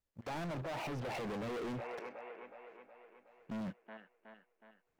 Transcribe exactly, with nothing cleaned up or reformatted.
ده عمل بقى حزب حلو اللي هي ايه؟ مم.